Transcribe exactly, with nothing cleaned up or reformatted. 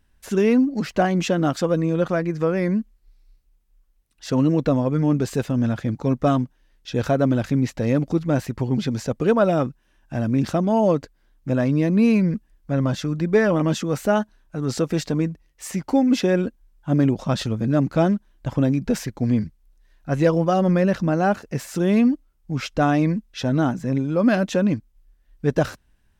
עשרים ושתיים שנה. עכשיו אני הולך להגיד דברים שאומרים אותם הרבה מאוד בספר מלכים. כל פעם שאחד המלכים מסתיים, חוץ מהסיפורים שמספרים עליו, על המלחמות ועל העניינים ועל מה שהוא דיבר ועל מה שהוא עשה, אז בסוף יש תמיד סיכום של המלוכה שלו. וגם כאן אנחנו נגיד את הסיכומים. אז ירבעם המלך מלך עשרים ושתיים שנה. זה לא מעט שנים. ותח...